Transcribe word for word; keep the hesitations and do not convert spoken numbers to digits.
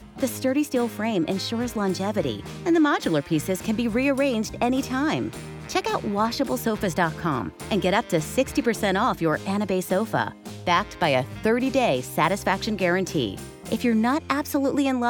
The sturdy steel frame ensures longevity, and the modular pieces can be rearranged anytime. Check out washable sofas dot com and get up to sixty percent off your Anabay sofa, backed by a thirty day satisfaction guarantee. If you're not absolutely in love